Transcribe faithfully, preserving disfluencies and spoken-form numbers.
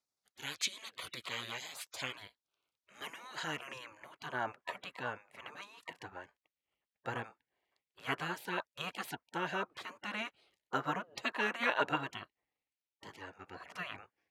प्राचीनघटिकायाः स्थाने मनोहारिणीं नूतनां घटिकां विनिमयीकृतवान्। परं यदा सा एकसप्ताहाभ्यन्तरे अवरुद्धकार्या अभवत् तदा मम हृदयं